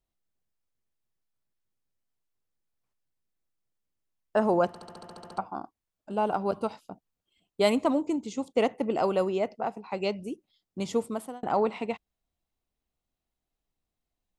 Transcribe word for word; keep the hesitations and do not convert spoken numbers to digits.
هو تحفة. لا لا، هو تحفة. يعني انت ممكن تشوف ترتب الأولويات بقى في الحاجات دي. نشوف مثلا أول حاجة.